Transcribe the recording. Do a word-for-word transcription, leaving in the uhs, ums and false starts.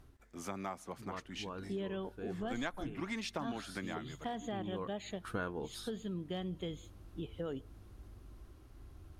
за нас в нашето ежедневие. За някои други неща може да нямаме време.